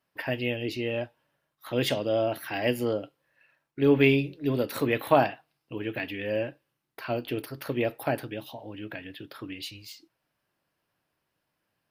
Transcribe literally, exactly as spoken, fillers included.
看见那些很小的孩子溜冰溜得特别快，我就感觉他就特特别快特别好，我就感觉就特别欣喜。